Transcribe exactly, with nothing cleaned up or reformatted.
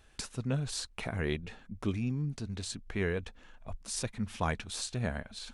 The nurse carried gleamed and disappeared up the second flight of stairs.